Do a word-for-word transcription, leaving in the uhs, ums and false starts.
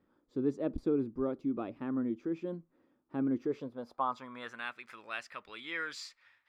So this episode is brought to you by Hammer Nutrition. Hammer Nutrition has been sponsoring me as an athlete for the last couple of years.